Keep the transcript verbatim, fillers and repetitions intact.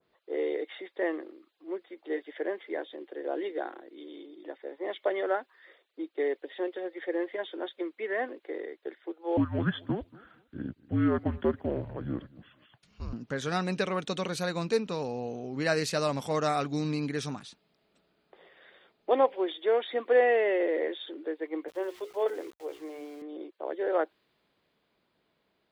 eh, existen múltiples diferencias entre la Liga y la Federación Española, y que precisamente esas diferencias son las que impiden que, que el fútbol modesto eh, pueda contar con mayores recursos. ¿Personalmente Roberto Torres sale contento o hubiera deseado a lo mejor algún ingreso más? Bueno, pues yo siempre, desde que empecé en el fútbol, pues mi, mi caballo de batalla